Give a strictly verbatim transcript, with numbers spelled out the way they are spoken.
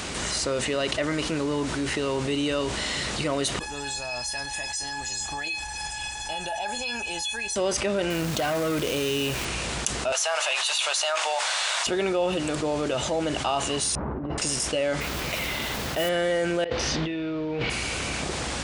So if you're like ever making a little goofy little video, you can always put those uh, sound effects in, which is great. And uh, everything is free. So let's go ahead and download a, a sound effect just for a sample. So we're gonna go ahead and go over to Home and Office because it's there, and let's do.